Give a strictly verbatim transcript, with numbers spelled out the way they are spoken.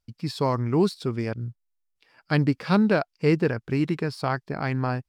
die Sorgen loszuwerden. Ein bekannter älterer Prediger sagte einmal: